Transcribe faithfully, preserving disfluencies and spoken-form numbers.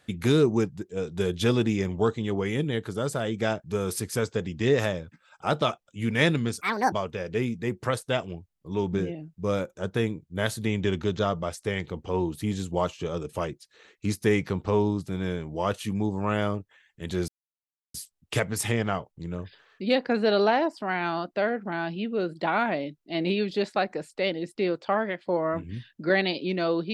good with uh, the agility and working your way in there, because that's how he got the success that he did have. I thought unanimous I don't know. about that. They they pressed that one a little bit, yeah. but I think Nasruddin did a good job by staying composed. He just watched your other fights. He stayed composed and then watched you move around and just kept his hand out, you know? Yeah, because in the last round, third round, he was dying and he was just like a standing still target for him. Mm-hmm. Granted, you know, he